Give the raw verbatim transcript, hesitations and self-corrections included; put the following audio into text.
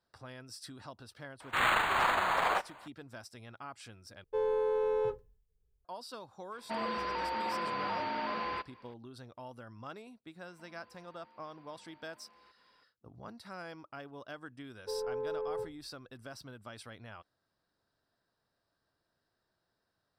plans to help his parents with their to keep investing in options. And also horror stories in this piece as well. People losing all their money because they got tangled up on Wall Street bets. The one time I will ever do this, I'm going to offer you some investment advice right now.